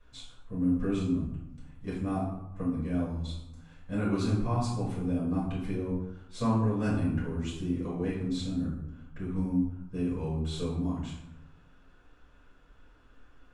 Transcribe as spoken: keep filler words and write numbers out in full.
from imprisonment, if not from the gallows, and it was impossible for them not to feel some relenting towards the awakened sinner to whom they owed so much.